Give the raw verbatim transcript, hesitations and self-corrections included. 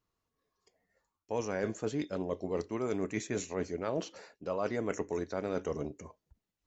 Posa èmfasi en la cobertura de notícies regionals de l'Àrea Metropolitana de Toronto.